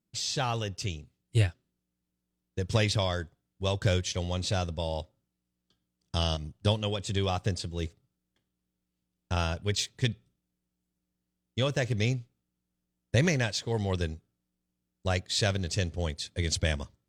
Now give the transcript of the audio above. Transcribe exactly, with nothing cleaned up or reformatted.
solid team. Yeah. That plays hard, well coached on one side of the ball. Um, don't know what to do offensively. Uh, which could, you know what that could mean? They may not score more than like seven to ten points against Bama.